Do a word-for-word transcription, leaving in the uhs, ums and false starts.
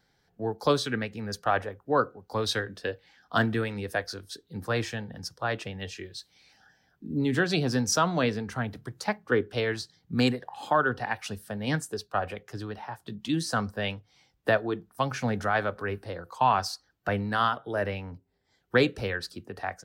we're closer to making this project work. We're closer to undoing the effects of inflation and supply chain issues. New Jersey has, in some ways, in trying to protect ratepayers, made it harder to actually finance this project because it would have to do something that would functionally drive up ratepayer costs by not letting ratepayers keep the tax